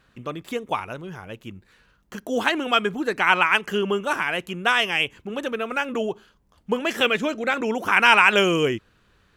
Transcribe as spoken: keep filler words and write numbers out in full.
ตอนนี้เที่ยงกว่าแล้วไม่หาอะไรกินคือกูให้มึงมาเป็นผู้จัดการร้านคือมึงก็หาอะไรกินได้ไงมึงไม่จำเป็นต้องมานั่งดูมึงไม่เคยมาช่วยกูนั่งดูลูกค้าหน้าร้านเลย